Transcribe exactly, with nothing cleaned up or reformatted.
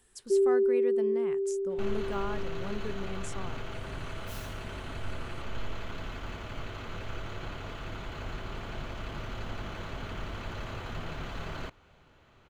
This was far greater than gnats, though only God and one good man saw it.